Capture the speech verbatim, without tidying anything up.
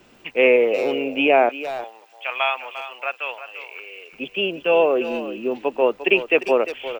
eh, un día, como charlábamos hace un rato, eh, distinto y, y un poco triste por,